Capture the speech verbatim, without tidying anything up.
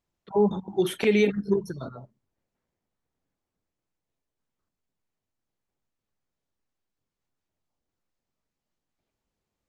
तो उसके लिए मैं सोच रहा था।